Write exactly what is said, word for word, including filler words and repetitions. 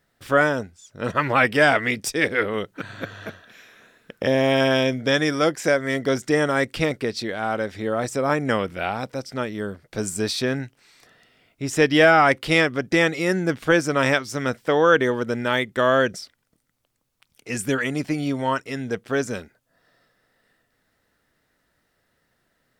friends. And I'm like, yeah, me too. And then he looks at me and goes, Dan, I can't get you out of here. I said, I know that. That's not your position. He said, yeah, I can't. But Dan, in the prison, I have some authority over the night guards. Is there anything you want in the prison?